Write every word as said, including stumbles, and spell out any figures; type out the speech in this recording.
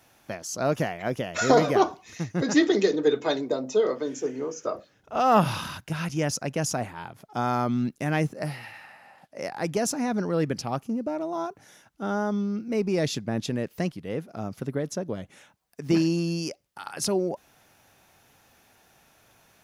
this. Okay, okay, here we go. But you've been getting a bit of painting done too. I've been seeing your stuff. Oh, God, yes, I guess I have. Um, and I, I guess I haven't really been talking about a lot. Um, maybe I should mention it. Thank you, Dave, uh, for the great segue. The uh, so